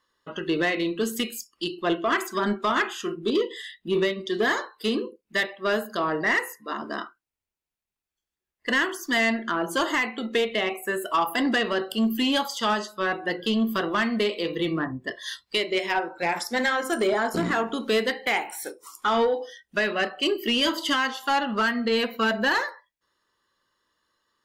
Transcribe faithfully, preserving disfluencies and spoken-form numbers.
To divide into six equal parts, one part should be given to the king. That was called as Bhaga. Craftsmen also had to pay taxes, often by working free of charge for the king for one day every month. Okay, they have craftsmen also, they also have to pay the tax. How? By working free of charge for one day for the